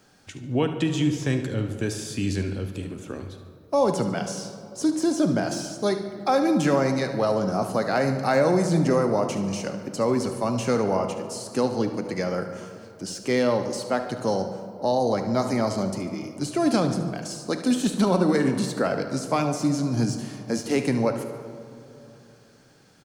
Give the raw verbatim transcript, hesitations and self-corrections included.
What did you think of this season of Game of Thrones? Oh, it's a mess. It's, it's, it's a mess. Like, I'm enjoying it well enough. Like, I, I always enjoy watching the show. It's always a fun show to watch. It's skillfully put together. The scale, the spectacle, all like nothing else on T V. The storytelling's a mess. Like, there's just no other way to describe it. This final season has, has taken what